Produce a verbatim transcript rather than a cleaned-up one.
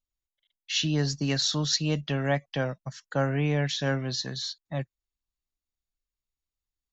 She is the Associate Director of Career Services at